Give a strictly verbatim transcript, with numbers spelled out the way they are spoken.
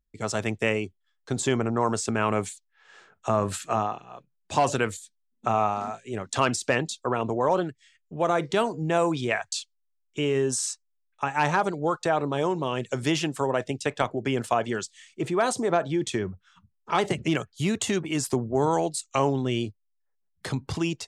because I think they consume an enormous amount of of uh, positive, uh, you know, time spent around the world. And what I don't know yet is I, I haven't worked out in my own mind a vision for what I think TikTok will be in five years. If you ask me about YouTube, I think, you know, YouTube is the world's only complete